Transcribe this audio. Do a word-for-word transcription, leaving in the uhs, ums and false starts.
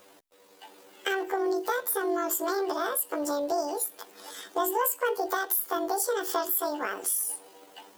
En comunitats amb molts membres, com ja hem vist, les dues quantitats tendeixen a fer-se iguals.